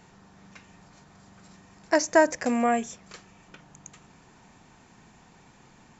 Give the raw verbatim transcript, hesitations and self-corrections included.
остатка май